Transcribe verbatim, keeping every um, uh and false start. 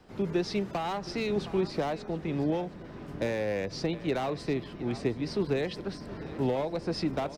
Tudo desse impasse, os policiais continuam é, sem tirar os, os serviços extras, logo essas cidades